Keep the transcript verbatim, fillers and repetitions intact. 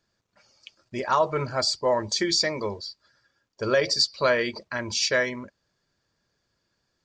The album has spawned two singles, "The Latest Plague" and "Shame".